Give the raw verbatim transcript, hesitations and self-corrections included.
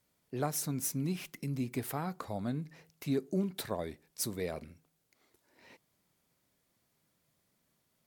Lass uns nicht in die Gefahr kommen, dir untreu zu werden.